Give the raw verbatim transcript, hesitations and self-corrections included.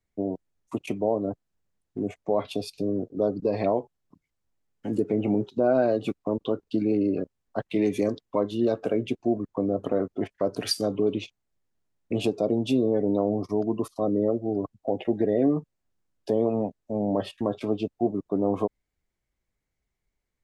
no futebol, né? No esporte, assim, da vida real, depende muito da, de quanto aquele, aquele evento pode atrair de público, né? Para os patrocinadores injetarem dinheiro, né? Um jogo do Flamengo contra o Grêmio tem um- uma estimativa de público, né? Um jogo